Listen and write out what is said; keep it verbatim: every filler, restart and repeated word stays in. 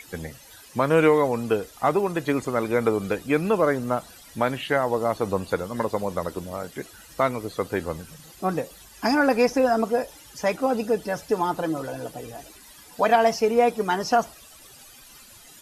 പിന്നെ മനോരോഗമുണ്ട്, അതുകൊണ്ട് ചികിത്സ നൽകേണ്ടതുണ്ട് എന്ന് പറയുന്ന മനുഷ്യാവകാശ ധ്വംസനം നമ്മുടെ സമൂഹത്തിൽ നടക്കുന്നതായിട്ട് താങ്കൾക്ക് ശ്രദ്ധയിൽ വന്നിട്ടുണ്ട്? ഉണ്ട്. അങ്ങനെയുള്ള കേസുകൾ നമുക്ക് സൈക്കോളജിക്കൽ ടെസ്റ്റ് മാത്രമേ ഉള്ളൂ അതിനുള്ള പരിഹാരം. ഒരാളെ ശരിയാക്കി മനഃശാസ്ത്ര